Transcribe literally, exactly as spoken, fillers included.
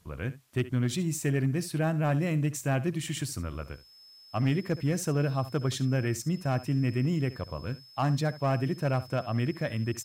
teknoloji hisselerinde süren rally endekslerde düşüşü sınırladı. Amerika piyasaları hafta başında resmi tatil nedeniyle kapalı, ancak vadeli tarafta Amerika endeksleri